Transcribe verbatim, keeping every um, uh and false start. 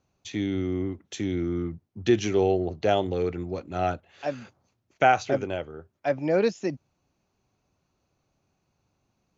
to to digital download and whatnot I've, faster I've, than ever. I've noticed that